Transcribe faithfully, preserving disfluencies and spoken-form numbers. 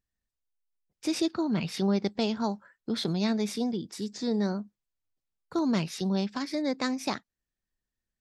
这些购买行为的背后有什么样的心理机制呢？购买行为发生的当下，